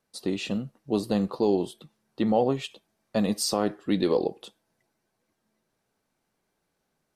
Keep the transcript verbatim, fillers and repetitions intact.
station was then closed, demolished and its site redeveloped.